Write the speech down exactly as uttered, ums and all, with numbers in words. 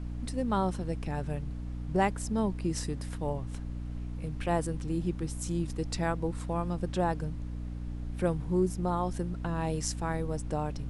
Into the mouth of the cavern black smoke issued forth, and presently he perceived the terrible form of a dragon, from whose mouth and eyes fire was darting.